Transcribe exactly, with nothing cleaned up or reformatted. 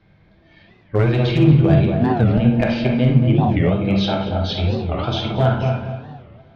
Roeddet ti'n dweud byddwn ni'n gallu mynd i fideo i'r safle sydd o'r achosi gwell.